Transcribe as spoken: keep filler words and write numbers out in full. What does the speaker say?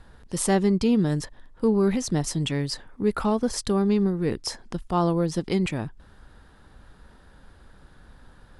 The seven demons, who were his messengers, recall the stormy Maruts, the followers of Indra.